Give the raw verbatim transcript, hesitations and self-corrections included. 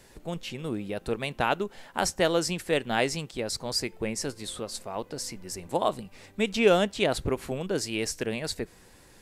contínuo e atormentado às telas infernais em que as consequências de suas faltas se desenvolvem, mediante as profundas e estranhas